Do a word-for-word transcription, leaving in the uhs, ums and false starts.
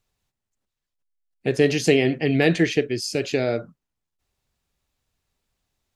It's interesting, and, and mentorship is such a